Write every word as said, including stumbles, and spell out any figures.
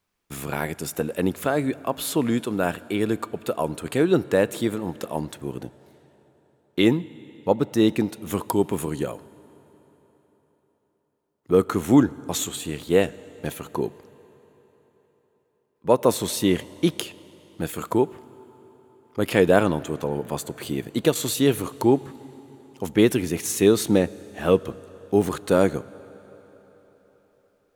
vragen te stellen. En ik vraag u absoluut om daar eerlijk op te antwoorden. Ik ga u de tijd geven om te antwoorden. Eén, wat betekent verkopen voor jou? Welk gevoel associeer jij met verkoop? Wat associeer ik met verkoop? Maar ik ga je daar een antwoord alvast op geven. Ik associeer verkoop, of beter gezegd sales, met helpen, overtuigen.